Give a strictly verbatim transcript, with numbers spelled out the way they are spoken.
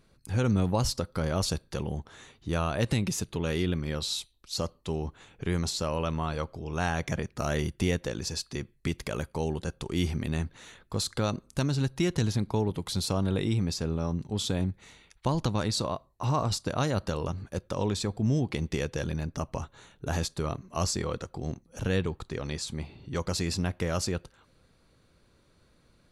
hölmöön vastakkainasetteluun, ja etenkin se tulee ilmi, jos sattuu ryhmässä olemaan joku lääkäri tai tieteellisesti pitkälle koulutettu ihminen, koska tämmöiselle tieteellisen koulutuksen saaneelle ihmiselle on usein valtava iso haaste ajatella, että olisi joku muukin tieteellinen tapa lähestyä asioita kuin reduktionismi, joka siis näkee asiat